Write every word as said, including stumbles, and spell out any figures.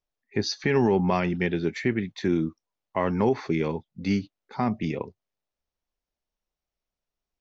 His funeral monument is attributed to Arnolfo di Campio.